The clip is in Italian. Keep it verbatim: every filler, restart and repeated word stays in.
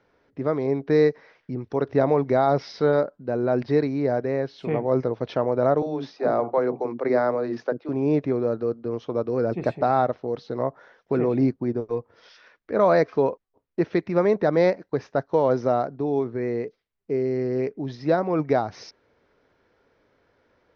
effettivamente importiamo il gas dall'Algeria adesso, una Sì, volta lo facciamo dalla Russia, poi lo compriamo dagli Stati Uniti o da, do- non so da dove, dal sì, sì, Qatar forse, no? sì, Quello sì. liquido. Però ecco, effettivamente a me questa cosa dove eh, usiamo il gas